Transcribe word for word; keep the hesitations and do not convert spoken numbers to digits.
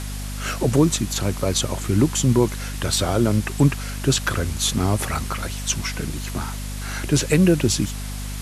obwohl sie zeitweise auch für Luxemburg, das Saarland und das grenznahe Frankreich zuständig war. Das änderte sich